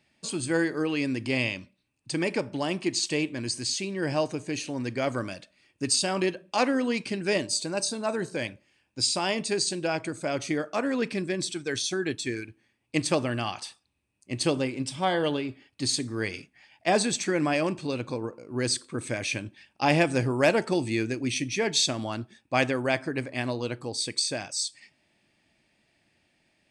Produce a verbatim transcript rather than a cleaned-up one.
This was very early in the game to make a blanket statement as the senior health official in the government that sounded utterly convinced. And that's another thing. The scientists and Doctor Fauci are utterly convinced of their certitude until they're not, until they entirely disagree. As is true in my own political risk profession, I have the heretical view that we should judge someone by their record of analytical success.